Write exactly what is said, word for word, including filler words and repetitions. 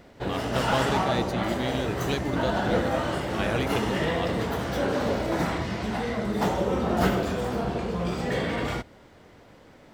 നട്ടപ്പാതിലേക്ക് അയച്ച ഇമെയിലിന് റിപ്ലൈ കൊടുക്കാത്തതിനാണ് അയാൾ ഈ കിടന്ന് മാറുന്നത്.